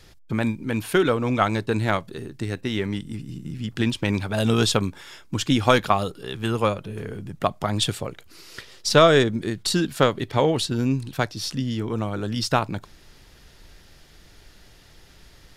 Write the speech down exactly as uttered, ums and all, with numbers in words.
Så man, man føler jo nogle gange, at den her, det her D M i, i, i blindsmagning har været noget, som måske i høj grad vedrørt øh, branchefolk. Så øh, tid for et par år siden, faktisk lige under eller lige starten af